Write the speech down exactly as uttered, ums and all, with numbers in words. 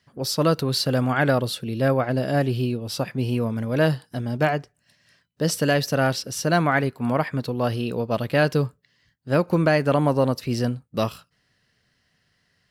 Wassalatu wassalamu ala rasulillah wa ala alihi wa sahbihi wa man walah, amma ba'd. Beste luisteraars, assalamu alaikum wa rahmatullahi wa barakatuh. Welkom bij de Ramadan Adviezen, dag